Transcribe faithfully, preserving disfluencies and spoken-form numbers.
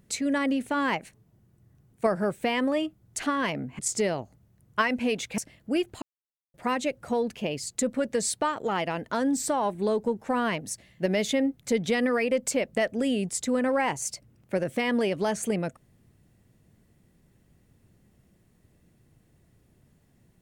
two ninety-five. For her family, time still. I'm Paige. We've partnered with Project Cold Case to put the spotlight on unsolved local crimes. The mission, to generate a tip that leads to an arrest. For the family of Leslie McCoy.